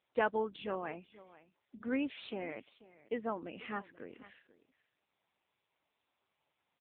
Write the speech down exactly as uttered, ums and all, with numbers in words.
double joy. Grief shared is only half grief.